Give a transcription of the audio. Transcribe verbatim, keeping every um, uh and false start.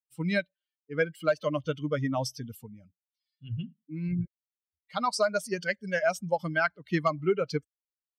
telefoniert. Ihr werdet vielleicht auch noch darüber hinaus telefonieren. Mhm. Kann auch sein, dass ihr direkt in der ersten Woche merkt, okay, war ein blöder Tipp.